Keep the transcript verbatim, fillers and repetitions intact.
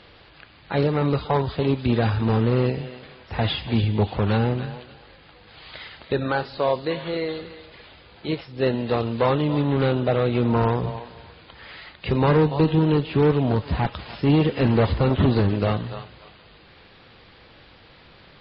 اگه من بخوام خیلی بیرحمانه تشبیه بکنم، به مثابه یک زندانبانی میمونن برای ما که ما رو بدون جرم و تقصیر انداختن تو زندان.